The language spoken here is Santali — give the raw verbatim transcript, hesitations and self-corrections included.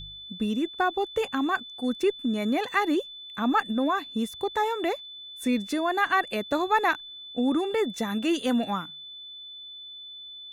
ᱵᱤᱨᱤᱫ ᱵᱟᱵᱚᱫᱛᱮ ᱟᱢᱟᱜ ᱠᱩᱪᱤᱛ ᱧᱮᱧᱮᱞ ᱟᱹᱨᱤ ᱟᱢᱟᱜ ᱱᱚᱶᱟ ᱦᱤᱸᱥ ᱠᱚ ᱛᱟᱭᱚᱢ ᱨᱮ ᱥᱤᱨᱡᱟᱹᱣᱟᱱᱟᱜ ᱟᱨ ᱮᱛᱚᱦᱚᱵ ᱟᱱᱟᱜ ᱩᱨᱩᱢ ᱨᱮ ᱡᱟᱸᱜᱮᱭ ᱮᱢᱚᱜᱼᱟ ᱾